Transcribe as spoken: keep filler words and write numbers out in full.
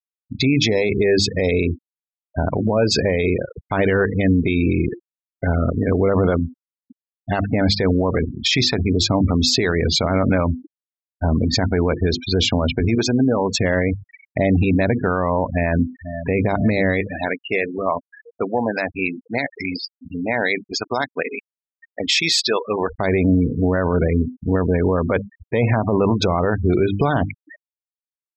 D J is a uh, was a fighter in the uh, you know whatever the Afghanistan war, but she said he was home from Syria, so I don't know um, exactly what his position was. But he was in the military, and he met a girl, and, and they got married and had a kid. Well, the woman that he, mar- he married was a black lady, and she's still over fighting wherever they wherever they were. But they have a little daughter who is black.